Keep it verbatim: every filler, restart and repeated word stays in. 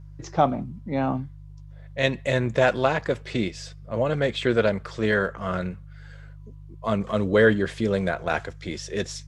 it's coming, you know. And and that lack of peace, I want to make sure that I'm clear on on on where you're feeling that lack of peace. It's